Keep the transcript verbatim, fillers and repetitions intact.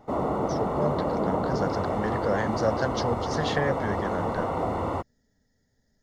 Çok mantıklı kanka, zaten Amerika hem zaten çoğu kişi şey yapıyor genelde.